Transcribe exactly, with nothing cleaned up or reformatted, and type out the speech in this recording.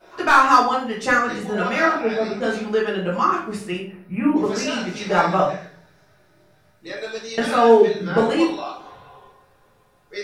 About how one of the challenges in America is that because you live in a democracy, you believe that you got to vote. And so, believe